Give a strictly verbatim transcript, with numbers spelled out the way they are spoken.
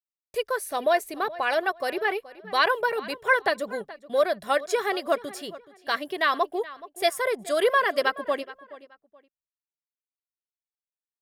ଠିକ ସମୟ ସୀମା ପାଳନ କରିବାରେ ବାରମ୍ବାର ବିଫଳତା ଯୋଗୁଁ ମୋର ଧୈର୍ଯ୍ୟହାନି ଘଟୁଛି, କାହିଁକି ନା ଆମକୁ ଶେଷରେ ଜୋରିମାନା ଦେବାକୁ ପଡ଼ିବ।